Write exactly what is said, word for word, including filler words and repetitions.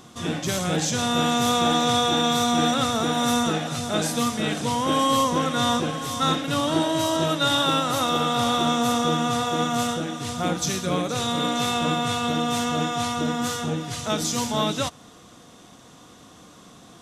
جهشم از تو میخونم ممنونم هرچی دارم از شما دارم